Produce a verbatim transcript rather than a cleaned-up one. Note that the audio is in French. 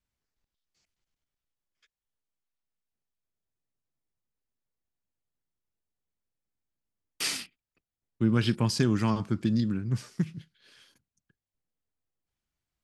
Oui, moi j'ai pensé aux gens un peu pénibles.